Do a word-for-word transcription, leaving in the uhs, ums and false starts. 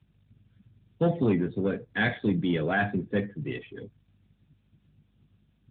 Hopefully this will actually be a lasting fix of the issue.